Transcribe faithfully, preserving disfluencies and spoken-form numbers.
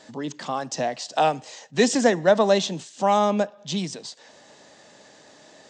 Brief context. Um, this is a revelation from Jesus.